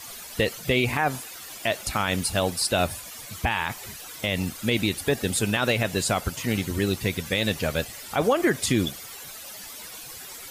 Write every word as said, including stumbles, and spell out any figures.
that they have at times held stuff back, and maybe it's bit them. So now they have this opportunity to really take advantage of it. I wonder, too,